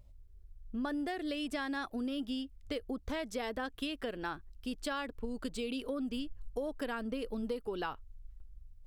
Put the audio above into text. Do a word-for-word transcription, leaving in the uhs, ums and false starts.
मंदर लेई जाना उ'नेंगी ते उत्थै जैदा केह् करना कि झाड़ फूक जेह्ड़ी होंदी ओह् करांदे उं'दे कोला